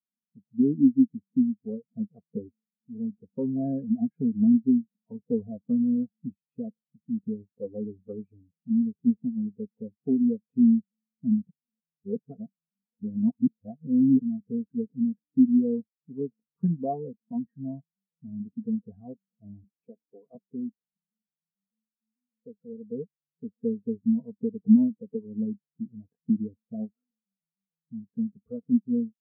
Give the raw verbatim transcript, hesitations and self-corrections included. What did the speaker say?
it's very easy to see what has updates. Like the firmware and actually lenses also have firmware. You should check to see if there's the latest version. I noticed recently that the forty F two and the yeah, no, that area and this with M X Studio, it works pretty well. It's functional. And if you go into help and check for updates, check a little bit. It says there's no update at the moment, but that relates to M X Studio itself. And go into preferences,